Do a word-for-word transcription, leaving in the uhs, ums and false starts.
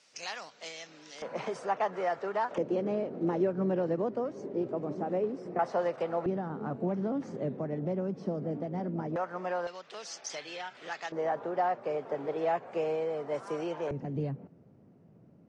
Claro, eh, eh. es la candidatura que tiene mayor número de votos y, como sabéis, en caso de que no hubiera acuerdos, eh, por el mero hecho de tener mayor número de votos, sería la candidatura que tendría que decidir el alcaldía.